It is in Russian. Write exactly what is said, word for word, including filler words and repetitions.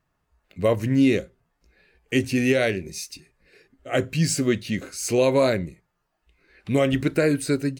вовне эти реальности, описывать их словами. Но они пытаются это